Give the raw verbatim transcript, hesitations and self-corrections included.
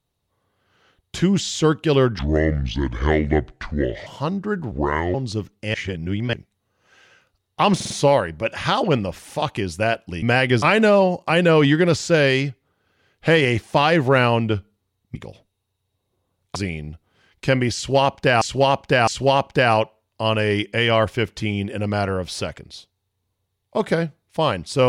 Two circular drums that held up to a hundred rounds of ammunition. I'm sorry, but how in the fuck is that legal? Magazine. I know, I know. You're gonna say, "Hey, a five-round magazine can be swapped out, swapped out, swapped out on a A R fifteen in a matter of seconds." Okay, fine. So.